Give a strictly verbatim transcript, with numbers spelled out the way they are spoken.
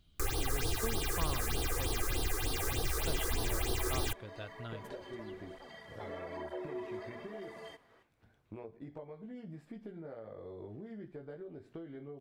We were still far in the especially at Kafka that night. И помогли действительно выявить одаренность той или иной